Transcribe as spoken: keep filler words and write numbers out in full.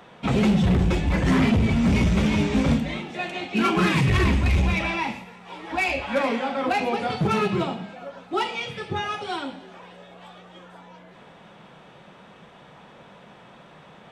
No, wait, wait, wait, wait. Wait, Yo, y'all wait, what's the problem? What is the problem?